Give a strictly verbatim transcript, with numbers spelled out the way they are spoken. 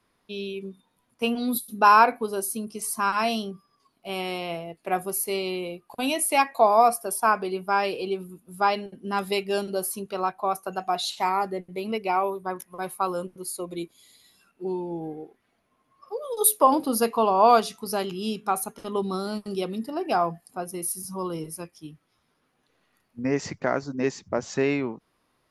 E tem uns barcos assim que saem é, para você conhecer a costa, sabe? Ele vai, ele vai navegando assim pela costa da Baixada, é bem legal, vai, vai falando sobre o, os pontos ecológicos ali, passa pelo mangue, é muito legal fazer esses rolês aqui. Nesse caso, nesse passeio,